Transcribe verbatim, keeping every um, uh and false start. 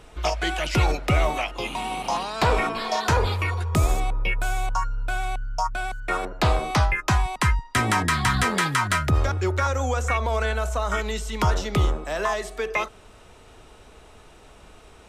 Papi cachorro belga. Eu quero essa morena sarrando em cima de mim. Ela é espetacular.